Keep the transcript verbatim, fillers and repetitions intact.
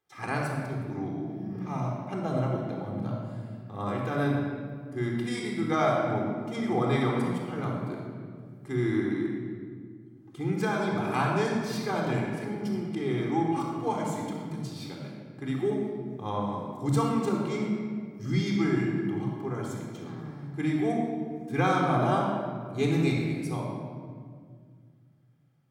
잘한 선택으로 파, 판단을 하고 있다고 합니다. 어, 일단은 그 K리그가 뭐 K리그 일의 경우 삼십팔 라운드 그 굉장히 많은 시간을 생중계로 확보할 수 있죠. 콘텐츠 시간을. 그리고 어, 고정적인 유입을 또 확보를 할 수 있죠. 그리고 드라마나 예능에 대해서